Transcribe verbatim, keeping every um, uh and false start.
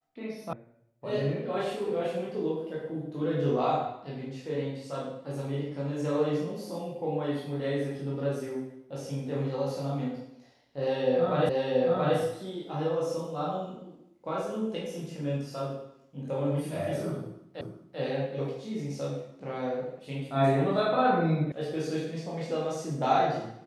Quem sabe? É, Pode. eu acho, eu acho muito louco que a cultura de lá é bem diferente, sabe? As americanas, elas não são como as mulheres aqui do Brasil, assim, em termos de relacionamento. É, Ah, é, parece que a relação lá não, quase não tem sentimento, sabe? Então é muito difícil. sério? É, é o que dizem, sabe? Pra gente, Aí não principalmente, dá pra mim. as pessoas, principalmente da nossa cidade.